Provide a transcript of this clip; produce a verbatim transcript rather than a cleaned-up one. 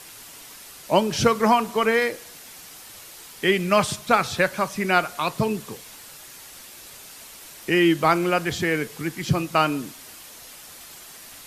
অংশগ্রহণ করে এই নষ্টা শেখ হাসিনার আতঙ্ক এই বাংলাদেশের কৃতি সন্তান